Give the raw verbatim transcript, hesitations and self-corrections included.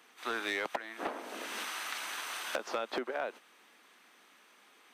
To the airplane. That's not too bad.